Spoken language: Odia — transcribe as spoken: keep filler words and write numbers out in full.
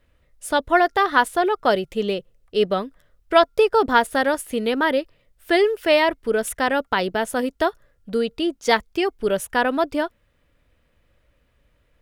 ସଫଳତା ହାସଲ କରିଥିଲେ ଏବଂ ପ୍ରତ୍ୟେକ ଭାଷାର ସିନେମାରେ ଫିଲ୍ମଫେୟାର ପୁରସ୍କାର ପାଇବା ସହିତ ଦୁଇଟି ଜାତୀୟ ପୁରସ୍କାର ମଧ୍ୟ